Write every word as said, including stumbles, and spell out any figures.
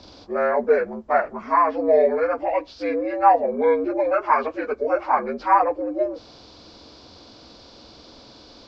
แล้วเบรกมันแตกมาห้าชั่วโมงเลยนะเพราะซีนงี่เง่าของมึงที่มึงไม่ผ่านสักทีแต่กูให้ผ่านเป็นชาติแล้วกูพุ่ง